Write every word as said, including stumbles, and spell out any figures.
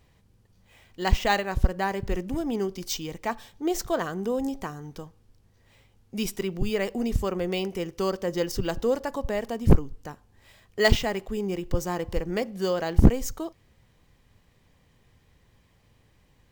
Lasciare raffreddare per due minuti circa, mescolando ogni tanto. Distribuire uniformemente il tortagel sulla torta coperta di frutta. Lasciare quindi riposare per mezz'ora al fresco